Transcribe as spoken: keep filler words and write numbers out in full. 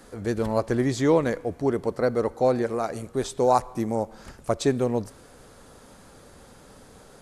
vedono la televisione, oppure potrebbero coglierla in questo attimo facendo uno